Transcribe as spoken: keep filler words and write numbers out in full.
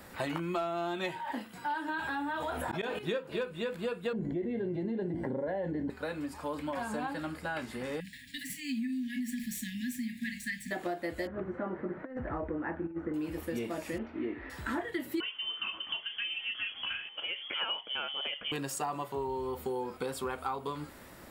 Hey money. Uh-huh, uh-huh. What's up? Yep, yep, yep, yep, yep, yep. Genil and genil and the grand and the grand Miss Cosmo or something I'm glad, yeah. See, you yourself a summer, so you're quite excited about that. That was the summer for the first album, I Believe in Me, the first yes. quadrant. Yes. How did it feel? Win a summer for for best rap album.